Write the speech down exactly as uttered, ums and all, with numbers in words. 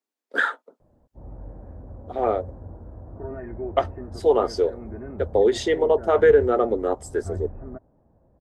はい。あ、そうなんですよ。やっぱ美味しいもの食べるならもう夏ですね。